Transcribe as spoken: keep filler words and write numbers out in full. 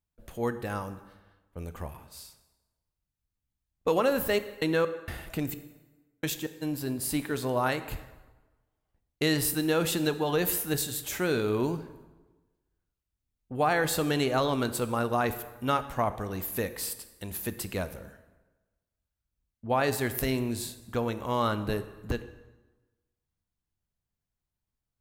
poured down from the cross. But one of the things I know confuse Christians and seekers alike is the notion that, well, if this is true, why are so many elements of my life not properly fixed and fit together? Why is there things going on that that